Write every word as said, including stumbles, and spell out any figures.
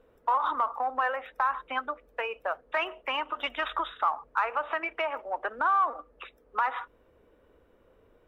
forma como ela está sendo feita, sem tempo de discussão. Aí você me pergunta, não, mas